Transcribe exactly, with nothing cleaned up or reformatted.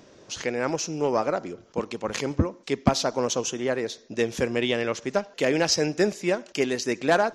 generamos un nuevo agravio, porque, por ejemplo, ¿qué pasa con los auxiliares de enfermería en el hospital? Que hay una sentencia que les declara